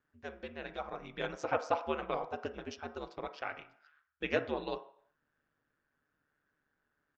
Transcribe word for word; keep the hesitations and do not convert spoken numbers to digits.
جاب مني نجاح رهيب، يعني صاحب صاحبه أنا باعتقد ما فيش حد ما اتفرجش عليه، بجد والله.